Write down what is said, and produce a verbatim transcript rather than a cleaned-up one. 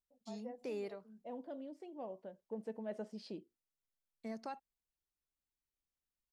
Dia Mas é assim inteiro. mesmo. É um caminho sem volta quando você começa a assistir. Eu tô